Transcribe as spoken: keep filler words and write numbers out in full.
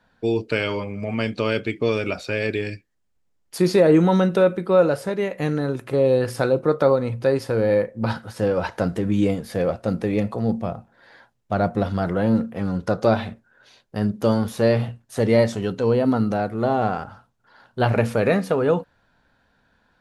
guste o en un momento épico de la serie. Sí, sí, hay un momento épico de la serie en el que sale el protagonista y se ve, ba- se ve bastante bien, se ve bastante bien como pa- para plasmarlo en, en un tatuaje. Entonces, sería eso. Yo te voy a mandar la, la referencia, voy a